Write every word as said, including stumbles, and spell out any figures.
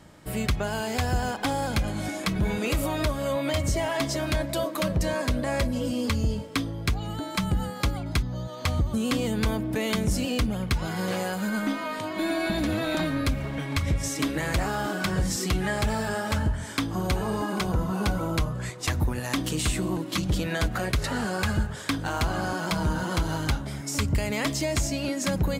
vibaya, maumivu moyo umechacha unatokota ndani. Niye mapenzi mabaya, mm-hmm. Sina raha, sina raha, oh, oh, oh. Chakula kishuki kinakataa, ah. Sikaniacha sinza kwenye